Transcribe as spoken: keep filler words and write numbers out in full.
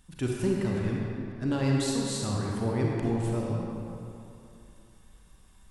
to think of him, and I am so sorry for him, poor fellow.